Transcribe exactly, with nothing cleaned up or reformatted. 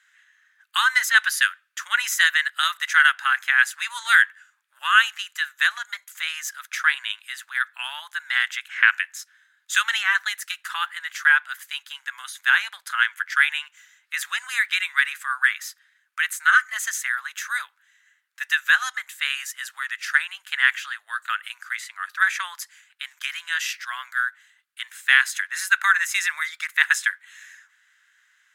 On this episode, twenty-seven of the Trot Out Podcast, we will learn why the development phase of training is where all the magic happens. So many athletes get caught in the trap of thinking the most valuable time for training is when we are getting ready for a race, but it's not necessarily true. The development phase is where the training can actually work on increasing our thresholds and getting us stronger and faster. This is the part of the season where you get faster.